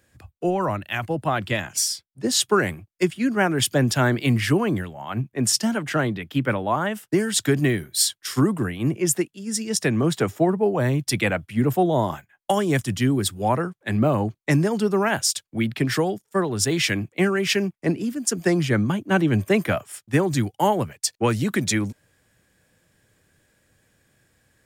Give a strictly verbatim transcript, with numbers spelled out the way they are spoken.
or on Apple Podcasts. This spring, if you'd rather spend time enjoying your lawn instead of trying to keep it alive, there's good news. TruGreen is the easiest and most affordable way to get a beautiful lawn. All you have to do is water and mow, and they'll do the rest. Weed control, fertilization, aeration, and even some things you might not even think of. They'll do all of it, while you can do